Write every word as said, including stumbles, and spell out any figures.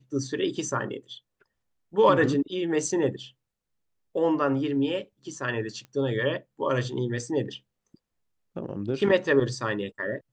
çıktığı süre iki saniyedir. Bu aracın hı hı. ivmesi nedir? ondan yirmiye iki saniyede çıktığına göre bu aracın ivmesi nedir? Tamamdır. iki metre bölü saniye kare.